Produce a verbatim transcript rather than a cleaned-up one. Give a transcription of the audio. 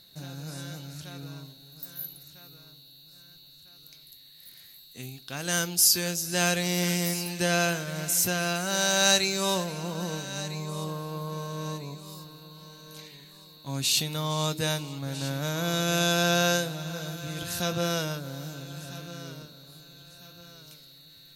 ای قلم sözlerinde seriyor آشنادن منه bir haber